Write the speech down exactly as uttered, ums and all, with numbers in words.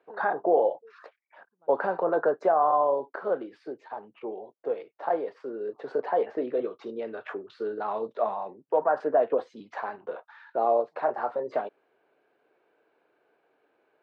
我看过，我看过那个叫克里斯餐桌，对，他也是，就是他也是一个有经验的厨师，然后呃，多半是在做西餐的，然后看他分享。